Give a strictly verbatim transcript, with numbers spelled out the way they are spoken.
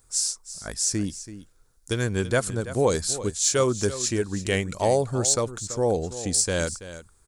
I see. Then in a definite voice, which showed that she had regained all her self-control, she said,